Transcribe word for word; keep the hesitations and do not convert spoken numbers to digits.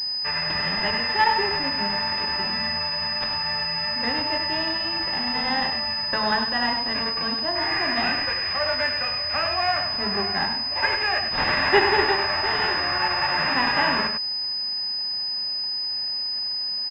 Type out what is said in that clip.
Like a chocolate chicken. Very good games, and the ones that I said were going to happen next. Tournament of power. Suzuka. Take it!